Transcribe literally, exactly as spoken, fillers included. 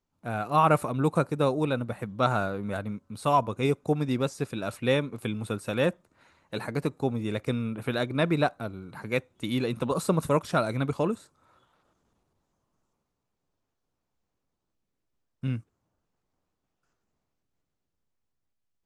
آه، اعرف املكها كده واقول انا بحبها، يعني صعبة. هي الكوميدي بس في الافلام في المسلسلات، الحاجات الكوميدي، لكن في الاجنبي لا، الحاجات تقيلة. انت اصلا ما اتفرجتش على الاجنبي خالص؟ امم.